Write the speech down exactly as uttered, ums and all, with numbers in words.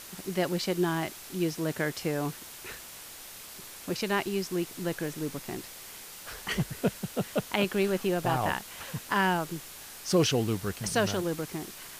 that we should not use liquor to, we should not use li- liquor as lubricant. I agree with you about wow. that. Um, social lubricant. Social lubricant.